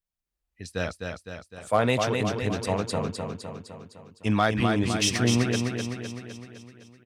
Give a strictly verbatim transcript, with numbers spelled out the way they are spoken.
is that, that, that, that financial independence on its own, in my opinion, is extremely